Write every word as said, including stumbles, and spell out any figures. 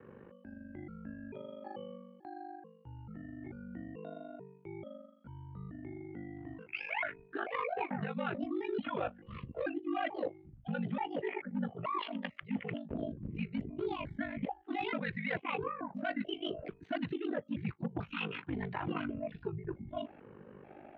Jamani, unanijua? Unanijuaje? Unanijuaje? Unajua T V sana. Sadi T V. Sadi T V na T V kubwa sana kwa binadamu.